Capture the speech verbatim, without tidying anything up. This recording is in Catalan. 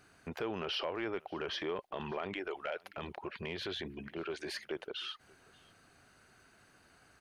Presenta una sòbria decoració en blanc i daurat amb cornises i motllures discretes.